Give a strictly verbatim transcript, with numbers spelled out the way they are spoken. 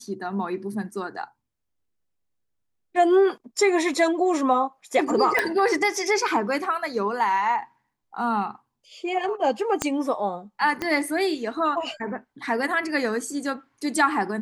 体的某一部分做的。真这个是真故事吗？假的吧？真故事，但是这是海龟汤的由来。嗯，天哪，这么惊悚啊！对，所以以后海龟海龟汤这个游戏就就叫海龟